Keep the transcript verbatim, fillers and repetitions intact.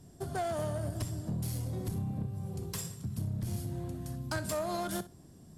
unfold